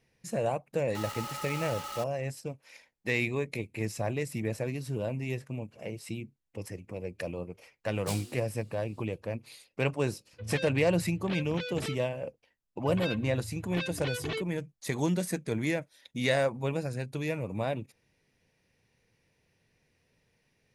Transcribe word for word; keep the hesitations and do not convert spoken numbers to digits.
Se adapta, la gente está bien adaptada a eso. Te digo de que, que sales y ves a alguien sudando y es como, ay, sí, pues el, por el calor, calorón que hace acá en Culiacán. Pero pues se te olvida a los cinco minutos y ya, bueno, ni a los cinco minutos, a los cinco minutos, segundos se te olvida y ya vuelves a hacer tu vida normal.